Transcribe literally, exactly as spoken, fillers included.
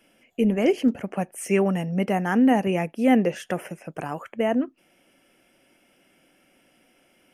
In welchen Proportionen miteinander reagierende Stoffe verbraucht werden?